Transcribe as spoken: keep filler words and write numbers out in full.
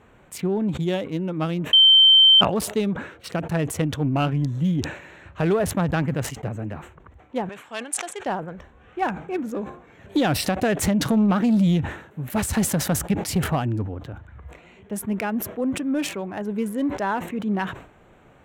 Aktion hier in Marienfelde aus dem Stadtteilzentrum Marili. Hallo erstmal, danke, dass ich da sein darf. Ja, wir freuen uns, dass Sie da sind. Ja, ebenso. Ja, Stadtteilzentrum Marili. Was heißt das? Was gibt es hier für Angebote? Das ist eine ganz bunte Mischung. Also wir sind da für die Nachbarn